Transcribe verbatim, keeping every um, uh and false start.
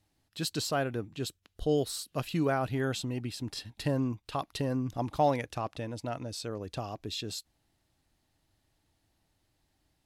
just decided to just pull a few out here. So maybe some t- ten, top ten. I'm calling it top ten. It's not necessarily top. It's just